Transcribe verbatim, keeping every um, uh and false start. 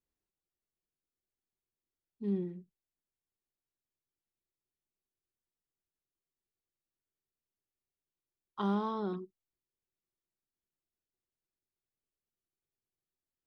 음, 아,